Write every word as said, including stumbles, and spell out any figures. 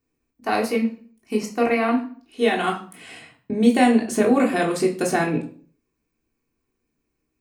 täysin historiaan. Hienoa. Miten se urheilu sitten sen